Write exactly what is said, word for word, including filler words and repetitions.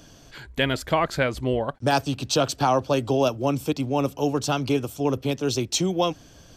Dennis Cox has more. Matthew Tkachuk's power play goal at one fifty-one of overtime gave the Florida Panthers a two one.